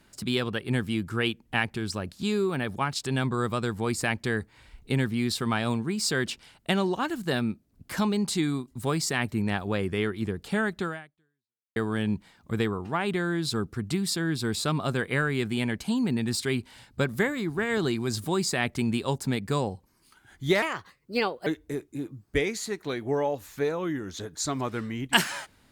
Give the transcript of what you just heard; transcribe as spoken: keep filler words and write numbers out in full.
to be able to interview great actors like you, and I've watched a number of other voice actor interviews for my own research, and a lot of them come into voice acting that way. They are either character actors, they were in, or they were writers or producers or some other area of the entertainment industry, but very rarely was voice acting the ultimate goal. Yeah, you know, uh, basically we're all failures at some other medium.